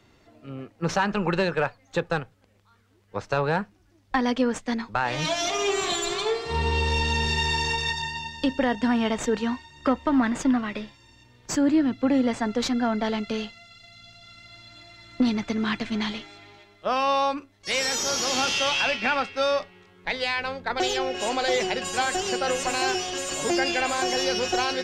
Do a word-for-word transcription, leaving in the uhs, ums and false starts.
నువ్వు సాయంత్రం గుడి దగ్గరికి రా, చెప్తాను. వస్తావుగా? అలాగే వస్తాను. బాయ్. ఇప్పుడు అర్థమయ్యాడా సూర్యం? గొప్ప మనసున్నవాడే. సూర్యం ఎప్పుడూ ఇలా సంతోషంగా ఉండాలంటే నేను అతని మాట వినాలి. ఓం దేవస్సు సోహస్సు అవిఘ్నమస్తు. కళ్యాణం కమనీయం కోమలై హరిద్రాక్షత రూపణ భూకంకణ మాంగళ్య సూత్రాన్ని